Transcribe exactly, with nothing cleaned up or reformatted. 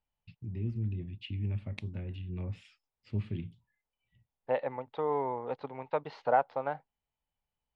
Deus me livre, tive na faculdade, nossa, sofri. É, é muito, é tudo muito abstrato, né?